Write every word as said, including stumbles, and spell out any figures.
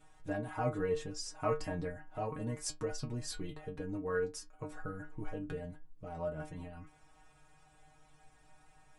Then how gracious, how tender, how inexpressibly sweet had been the words of her who had been Violet Effingham.